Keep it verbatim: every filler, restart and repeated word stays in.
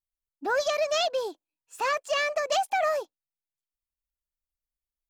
ロイヤルネイビーサーチ&デストロイ。